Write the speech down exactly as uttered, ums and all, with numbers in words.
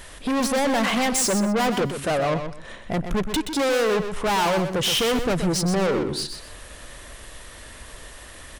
He was then a handsome, rugged fellow, and particularly proud of the shape of his nose.